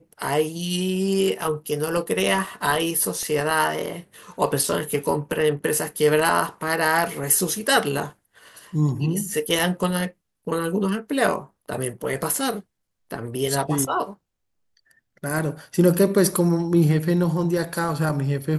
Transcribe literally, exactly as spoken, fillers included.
Ahí, aunque no lo creas, hay sociedades o personas que compran empresas quebradas para resucitarlas y Ujú. se quedan con, al- con algunos empleados. También puede pasar, también ha Sí, pasado. claro. Sino que pues como mi jefe no son de acá, o sea, mi jefe